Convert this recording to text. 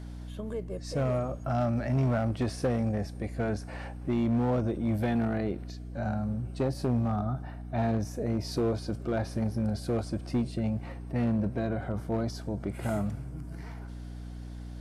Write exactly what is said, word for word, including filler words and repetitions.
So um, anyway, I'm just saying this because the more that you venerate um, Jesu Ma as a source of blessings and a source of teaching, then the better her voice will become.